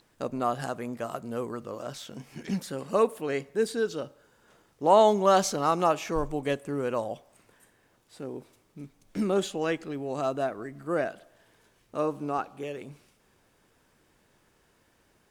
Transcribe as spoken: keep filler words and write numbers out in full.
of not having God over the lesson. So hopefully, this is a long lesson. I'm not sure if we'll get through it all. So most likely we'll have that regret of not getting